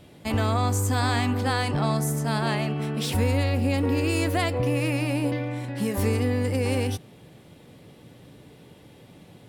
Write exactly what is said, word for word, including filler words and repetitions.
Klein Ostheim, Klein Ostheim, ich will hier nie weggehen, hier will ich